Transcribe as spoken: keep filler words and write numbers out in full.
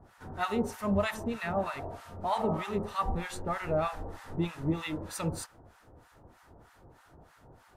At least from what I've seen now, like, all the really top players started out being really some